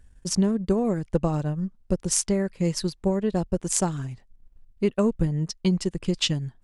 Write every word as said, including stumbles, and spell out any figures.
There was no door at the bottom, but the staircase was boarded up at the side. It opened into the kitchen.